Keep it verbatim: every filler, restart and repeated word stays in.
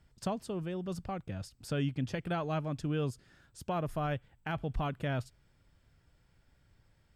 It's also available as a podcast, so you can check it out live on Two Wheels, Spotify, Apple Podcasts.